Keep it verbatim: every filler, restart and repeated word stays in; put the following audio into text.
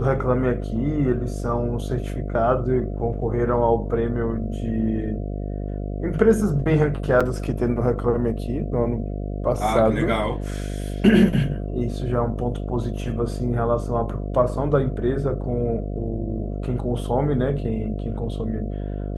do Reclame Aqui, eles são certificados e concorreram ao prêmio de empresas bem ranqueadas que tem no Reclame Aqui no ano passado. Ah, que legal. Isso já é um ponto positivo assim, em relação à preocupação da empresa com o, quem consome, né? Quem, quem consome